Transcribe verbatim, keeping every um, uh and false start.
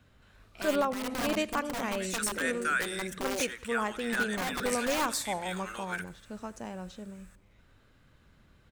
คือเราไม่ได้ตั้งใจคือมันติดธุระจริงๆอะคือเราไม่อยากขอออกมาก่อนอะเธอเข้าใจเราใช่ไหม